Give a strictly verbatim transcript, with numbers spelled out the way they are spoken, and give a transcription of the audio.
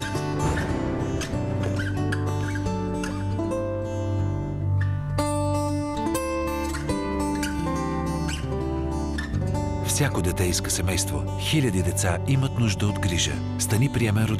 Всяко дете иска семейство. Хиляди деца имат нужда от грижа. Стани приемен родител.